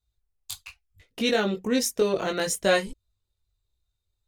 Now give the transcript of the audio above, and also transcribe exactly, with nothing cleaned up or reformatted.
Kila Mkristo anastahili